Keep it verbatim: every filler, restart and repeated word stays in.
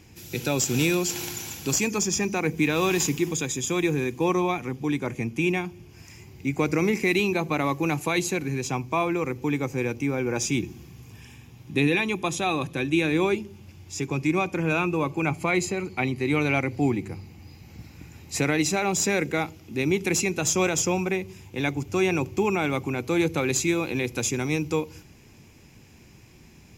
Estados Unidos, doscientos sesenta respiradores y equipos accesorios desde Córdoba, República Argentina, y cuatro mil jeringas para vacunas Pfizer desde San Pablo, República Federativa del Brasil. Desde el año pasado hasta el día de hoy, se continúa trasladando vacunas Pfizer al interior de la República. Se realizaron cerca de mil trescientas horas hombre en la custodia nocturna del vacunatorio establecido en el estacionamiento